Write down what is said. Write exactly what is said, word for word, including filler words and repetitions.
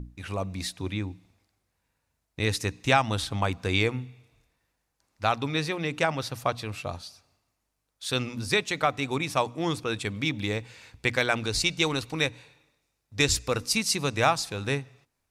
ești la bisturiu, ne este teamă să mai tăiem, dar Dumnezeu ne cheamă să facem și asta. Sunt zece categorii sau unsprezece în Biblie pe care le-am găsit eu, ne spune, despărțiți-vă de astfel de